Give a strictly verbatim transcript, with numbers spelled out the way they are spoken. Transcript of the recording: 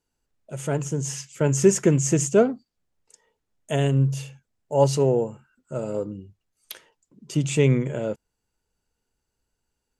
a Francis, Franciscan sister, and also um, teaching uh,